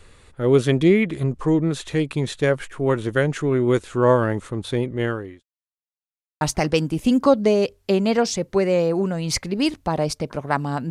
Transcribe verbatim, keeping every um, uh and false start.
I was indeed in prudence taking steps towards eventually withdrawing from Saint Mary's. Hasta el veinticinco de enero se puede uno inscribir para este programa